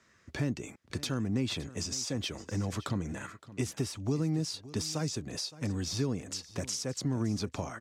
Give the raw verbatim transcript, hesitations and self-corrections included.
Pending, determination is essential in overcoming them. It's this willingness, decisiveness, and resilience that sets Marines apart.